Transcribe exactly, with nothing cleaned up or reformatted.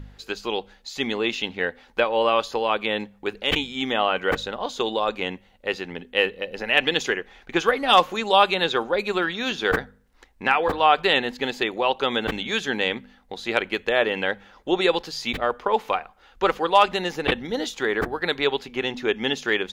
this little simulation here that will allow us to log in with any email address and also log in as, admin, as an administrator. Because right now, if we log in as a regular user, now we're logged in, it's going to say welcome and then the username. We'll see how to get that in there. We'll be able to see our profile. But if we're logged in as an administrator, we're going to be able to get into administrative